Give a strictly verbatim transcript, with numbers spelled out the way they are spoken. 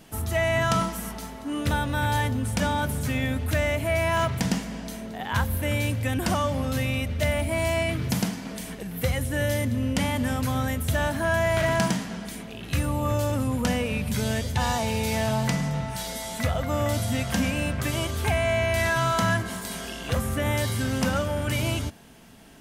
My mind starts to cramp. I think unholy things. There's an animal inside. You awake, but I uh, struggle to keep it caged. You're set alone.